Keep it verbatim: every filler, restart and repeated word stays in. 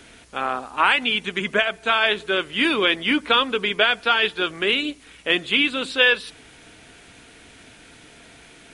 Uh, I need to be baptized of you, and you come to be baptized of me? And Jesus says,